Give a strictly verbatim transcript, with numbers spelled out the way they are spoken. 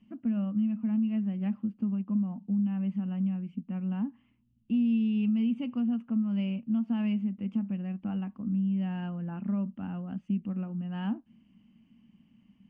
No, pero mi mejor amiga es de allá, justo voy como una vez al año a visitarla y me dice cosas como de, no sabes, se te echa a perder toda la comida o la ropa o así por la humedad.